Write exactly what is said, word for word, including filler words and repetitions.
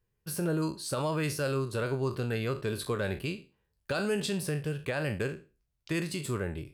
ప్రదర్శనలు, సమావేశాలు జరగబోతున్నాయో తెలుసుకోవడానికి కన్వెన్షన్ సెంటర్ క్యాలెండర్ తెరిచి చూడండి.